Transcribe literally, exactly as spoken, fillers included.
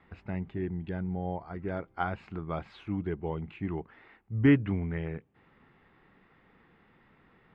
هستن که میگن ما اگر اصل و سود بانکی رو بدون